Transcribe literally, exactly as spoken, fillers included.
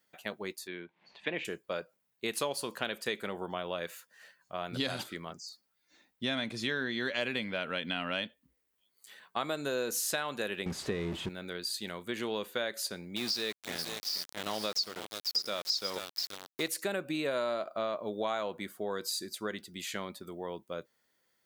I can't wait to, to finish it, but it's also kind of taken over my life uh, in the yeah. past few months. Yeah, man, because you're you're editing that right now, right? I'm in the sound editing stage, and then there's, you know, visual effects and music and and all that sort of stuff. So it's gonna be a, a a while before it's it's ready to be shown to the world, but